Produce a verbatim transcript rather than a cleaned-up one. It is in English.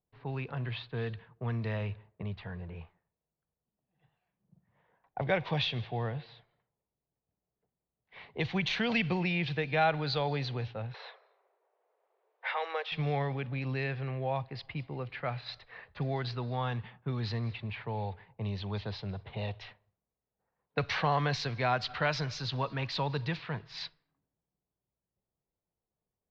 fully understood one day in eternity. I've got a question for us. If we truly believed that God was always with us, how much more would we live and walk as people of trust towards the one who is in control and he's with us in the pit? The promise of God's presence is what makes all the difference.